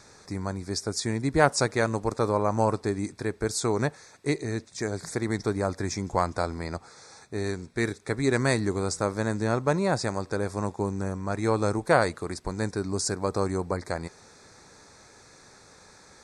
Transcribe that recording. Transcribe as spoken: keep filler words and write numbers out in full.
manifestazioni di piazza che hanno portato alla morte di tre persone e eh, c'è il ferimento di altri cinquanta almeno. Eh, per capire meglio cosa sta avvenendo in Albania siamo al telefono con Mariola Rucai, corrispondente dell'Osservatorio Balcani.